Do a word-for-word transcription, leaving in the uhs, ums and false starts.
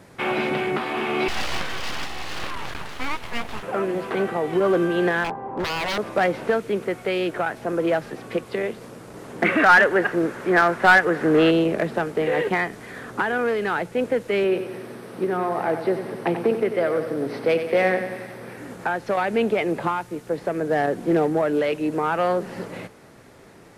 From this thing called Wilhelmina models, but I still think that they got somebody else's pictures. I thought it was, you know, thought it was me or something. I can't, I don't really know. I think that they, you know, are just, I think that there was a mistake there. Uh, so I've been getting coffee for some of the, you know, more leggy models.